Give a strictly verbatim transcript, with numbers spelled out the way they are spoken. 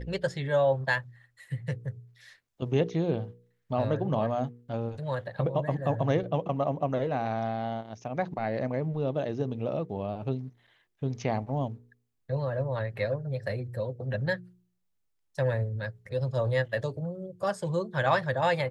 mít tơ Siro không ta? Tôi biết chứ, mà ông đấy Ờ cũng đúng nổi rồi, mà. Ừ. đúng rồi, tại ông ông ông đấy ông ông, là ông đấy ông, ông ông ông đấy là sáng tác bài Em Gái Mưa với lại Dương Mình Lỡ của Hương Hương Tràm đúng không? đúng rồi, đúng rồi, kiểu nhạc sĩ kiểu cũng đỉnh á. Xong rồi mà kiểu thường thường nha, tại tôi cũng có xu hướng hồi đó hồi đó nha,